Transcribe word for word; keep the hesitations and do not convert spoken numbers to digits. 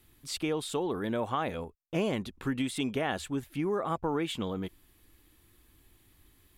scale solar in Ohio and producing gas with fewer operational emissions.